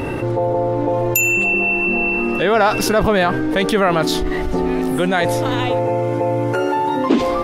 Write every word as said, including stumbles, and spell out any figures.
Et voilà, c'est la première. Thank you very much. Good night. Bye.